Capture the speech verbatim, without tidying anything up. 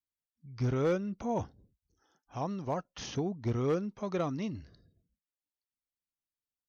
Grøn på. Han vart så grøn på grannin.